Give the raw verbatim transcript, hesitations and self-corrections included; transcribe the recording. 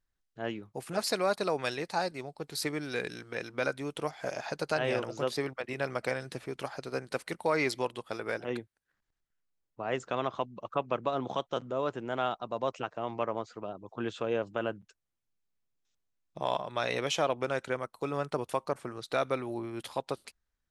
ايوه. وفي نفس الوقت لو مليت عادي ممكن تسيب ال- ال- البلد دي وتروح حتة تانية، ايوه يعني ممكن بالظبط. تسيب المدينة المكان اللي انت فيه وتروح حتة تانية. تفكير كويس برضو، خلي بالك. ايوه. وعايز كمان أخب... اكبر بقى المخطط دوت، ان انا ابقى بطلع كمان بره مصر بقى, بقى كل شويه في بلد. اه، ما يا باشا ربنا يكرمك، كل ما انت بتفكر في المستقبل وبتخطط